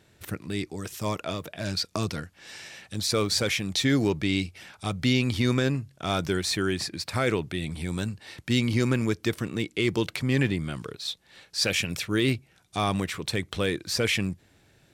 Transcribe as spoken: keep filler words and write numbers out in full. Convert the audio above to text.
differently or thought of as other. And so session two will be uh, Being Human. Uh, their series is titled Being Human, Being Human with Differently Abled Community Members. Session three, um, which will take place, session